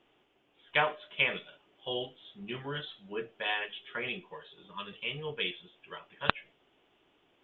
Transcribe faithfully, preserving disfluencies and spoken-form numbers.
Scouts Canada holds numerous Wood Badge training courses on an annual basis throughout the country.